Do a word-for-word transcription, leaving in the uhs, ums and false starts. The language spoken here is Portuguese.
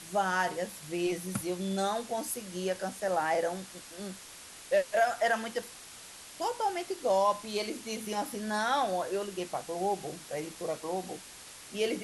várias vezes eu não conseguia cancelar. Era, um, um, era, era muito totalmente golpe. E eles diziam assim: não, eu liguei para a Globo, para a editora Globo, e eles